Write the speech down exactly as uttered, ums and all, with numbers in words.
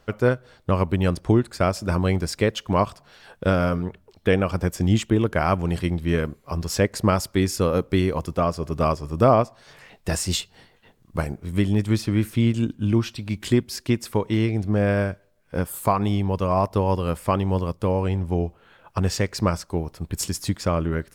Nachher bin ich ans Pult gesessen, da haben wir irgendeinen Sketch gemacht. Ähm, dann hat es einen Einspieler gegeben, wo ich irgendwie an der Sexmesse besser bin oder das oder das oder das. Das ist, ich will nicht wissen, wie viele lustige Clips gibt es von irgendeinem äh, funny Moderator oder einer funny Moderatorin, die an eine Sexmesse geht und ein bisschen das Zeug anschaut.